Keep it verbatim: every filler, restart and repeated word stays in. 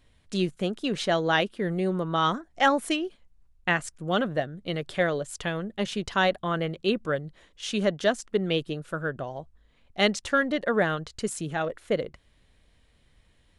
"Do you think you shall like your new mamma, Elsie?" asked one of them in a careless tone as she tied on an apron she had just been making for her doll, and turned it around to see how it fitted.